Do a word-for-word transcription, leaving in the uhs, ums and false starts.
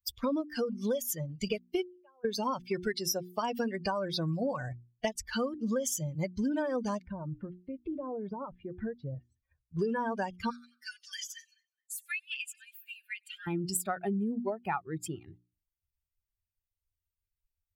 Use promo code LISTEN to get fifty dollars off your purchase of five hundred dollars or more. That's code LISTEN at Blue Nile dot com for fifty dollars off your purchase. Blue Nile dot com, code LISTEN. Spring is my favorite time to start a new workout routine.